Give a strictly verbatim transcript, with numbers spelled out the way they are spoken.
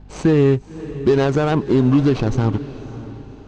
سه به نظرم امروزش اصلا